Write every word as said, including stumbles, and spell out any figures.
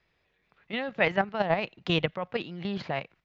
you know for example right okay the proper English like